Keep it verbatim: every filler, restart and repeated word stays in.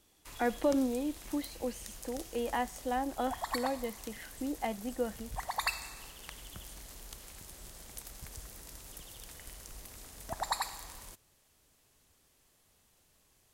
Un pommier pousse aussitôt et Aslan offre l'un de ses fruits à Digory.